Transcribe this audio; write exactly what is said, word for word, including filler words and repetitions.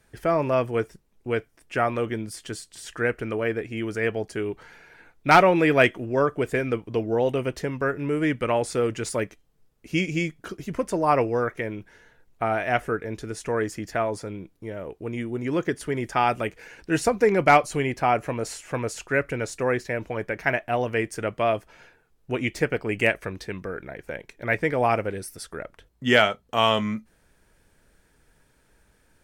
I fell in love with, with John Logan's just script and the way that he was able to not only like work within the, the world of a Tim Burton movie, but also just like he, he, he puts a lot of work and uh, effort into the stories he tells. And, you know, when you, when you look at Sweeney Todd, like there's something about Sweeney Todd from a, from a script and a story standpoint that kind of elevates it above what you typically get from Tim Burton, I think. And I think a lot of it is the script. Yeah. Um,